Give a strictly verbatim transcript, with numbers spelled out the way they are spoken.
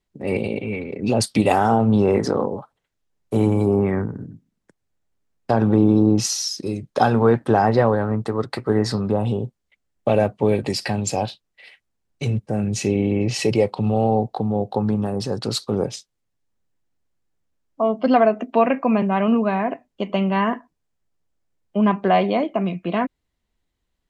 eh, las pirámides o eh, tal vez eh, algo de playa, obviamente, porque pues es un viaje para poder descansar. Entonces sería como, como combinar esas dos cosas. O pues la verdad te puedo recomendar un lugar que tenga una playa y también pirámides.